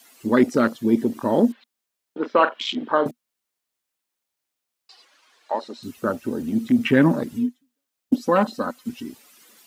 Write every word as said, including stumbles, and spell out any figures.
White Sox wake-up call. The Sox Machine Pod. Also subscribe to our YouTube channel at YouTube slash Sox Machine.